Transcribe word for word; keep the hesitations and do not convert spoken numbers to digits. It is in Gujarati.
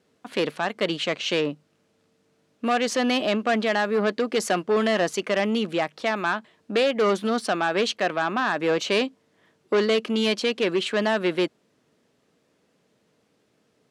ફેરફાર કરી શકશે. મોરિસને એમ પણ જણાવ્યું હતું કે સંપૂર્ણ રસીકરણની વ્યાખ્યામાં બે ડોઝનો સમાવેશ કરવામાં આવ્યો છે. ઉલ્લેખનીય છે કે વિશ્વના વિવિધ